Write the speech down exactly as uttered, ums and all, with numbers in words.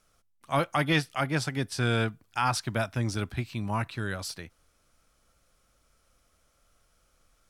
I, I guess I guess I get to ask about things that are piquing my curiosity.